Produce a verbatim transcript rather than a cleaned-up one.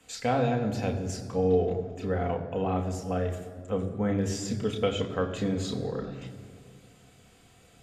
Scott Adams had this goal throughout a lot of his life of winning this super special cartoon sword.